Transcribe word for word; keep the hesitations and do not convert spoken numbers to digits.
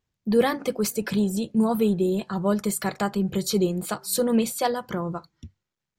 Durante queste crisi nuove idee, a volte scartate in precedenza, sono messe alla prova.